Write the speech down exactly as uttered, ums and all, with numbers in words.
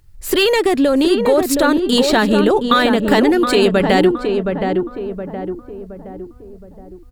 శ్రీనగర్లోని గోర్స్టాన్ ఈ షాహీలో ఆయన ఖననం చేయబడ్డారు.